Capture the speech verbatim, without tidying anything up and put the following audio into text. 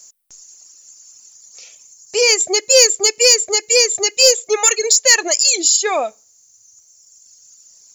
Песня, песня, песня, песня, песни Моргенштерна и еще.